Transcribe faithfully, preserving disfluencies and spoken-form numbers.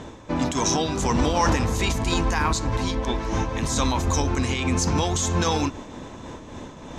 into a home for more than fifteen thousand people and some of Copenhagen's most known